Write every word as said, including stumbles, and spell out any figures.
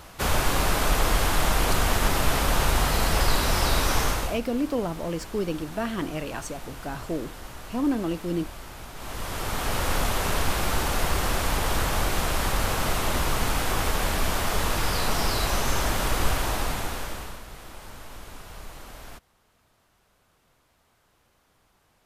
Eikö Little Love olisi kuitenkin vähän eri asia kuin Kahoo? Hevonen oli kuitenkin